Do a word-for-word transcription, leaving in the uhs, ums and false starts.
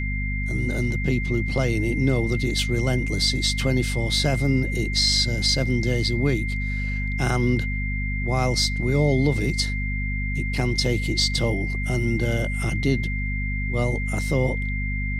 and and the people who play in it know that it's relentless. It's twenty-four seven, it's uh, seven days a week, and whilst we all love it, it can take its toll. And uh, I did, well, I thought